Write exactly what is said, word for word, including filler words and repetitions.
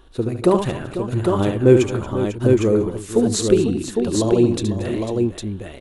So they got out and hired a motorcar and drove at full speed to Lullington Bay.